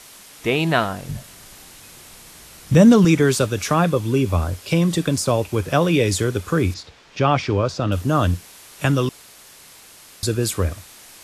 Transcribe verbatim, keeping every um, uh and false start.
Day nine. Then the leaders of the tribe of Levi came to consult with Eleazar the priest, Joshua son of Nun, and the leaders of Israel.